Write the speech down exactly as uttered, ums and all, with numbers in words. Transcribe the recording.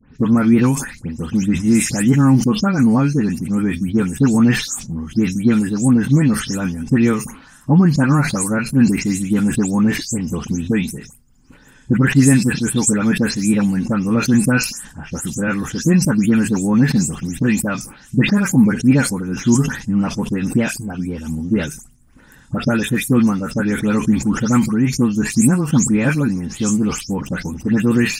Coronavirus, en dos mil dieciséis cayeron a un total anual de veintinueve billones de wones, unos diez billones de wones menos que el año anterior, aumentaron hasta lograr treinta y seis billones de wones en dos mil veinte. El presidente expresó que la meta es seguir aumentando las ventas hasta superar los setenta billones de wones en dos mil treinta, de cara a convertir a Corea del Sur en una potencia naviera mundial. A tal efecto, el mandatario aclaró que impulsarán proyectos destinados a ampliar la dimensión de los portacontenedores